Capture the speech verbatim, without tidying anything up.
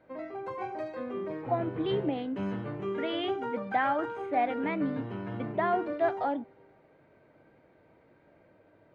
Compliments, pray without ceremony, without the